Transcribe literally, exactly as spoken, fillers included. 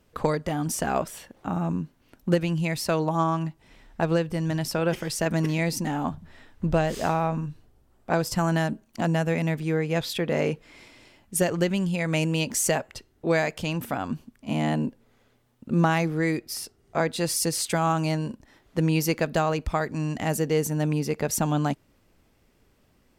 chord down south. Um, living here so long, I've lived in Minnesota for seven years now, but um, I was telling a, another interviewer yesterday is that living here made me accept where I came from, and my roots are just as strong in the music of Dolly Parton as it is in the music of someone like